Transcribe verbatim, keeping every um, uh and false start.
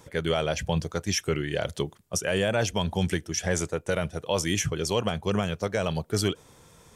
kedő álláspontokat is körüljártuk. Az eljárásban konfliktus helyzetet teremthet az is, hogy az Orbán kormány a tagállamok közül